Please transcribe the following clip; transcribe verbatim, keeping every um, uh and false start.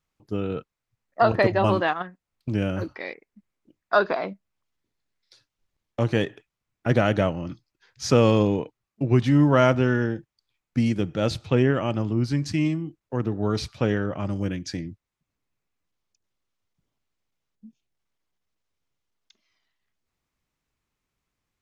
the what the Okay, double one. down. Yeah. Okay. Okay. Okay. I got I got one. So would you rather be the best player on a losing team or the worst player on a winning team?